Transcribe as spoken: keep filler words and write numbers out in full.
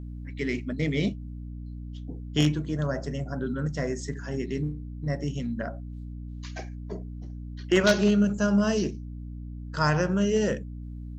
කියලා එහෙම නෙමෙයි. හේතු කියන වචනයෙන් හඳුන්වන චෛතසික හය යෙදෙන්නේ නැති හින්දා. ඒ වගේම තමයි කර්මය